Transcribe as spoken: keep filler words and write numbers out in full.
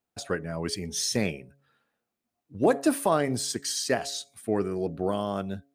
right now is insane. What defines success for the LeBron